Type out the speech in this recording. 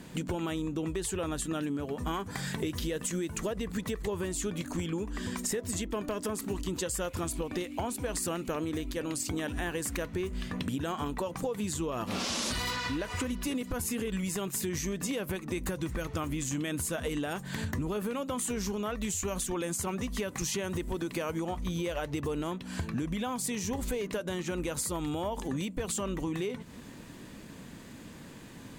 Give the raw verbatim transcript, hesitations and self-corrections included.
du pont Maïndombe sur la nationale numéro un et qui a tué trois députés provinciaux du Kwilu. Cette jeep en partance pour Kinshasa a transporté onze personnes, parmi lesquelles on signale un rescapé, bilan encore provisoire. L'actualité n'est pas si réluisante ce jeudi avec des cas de perte en vies humaines ça et là. Nous revenons dans ce journal du soir sur l'incendie qui a touché un dépôt de carburant hier à Debonom. Le bilan en ces jours fait état d'un jeune garçon mort, huit personnes brûlées.